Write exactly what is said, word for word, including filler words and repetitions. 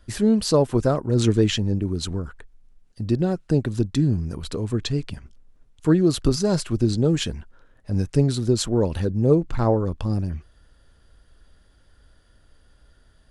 He threw himself without reservation into his work, and did not think of the doom that was to overtake him, for he was possessed with his notion, and the things of this world had no power upon him.